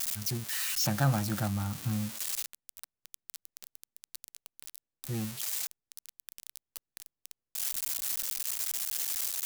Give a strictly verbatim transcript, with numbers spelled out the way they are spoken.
就想干嘛就干嘛，嗯，对。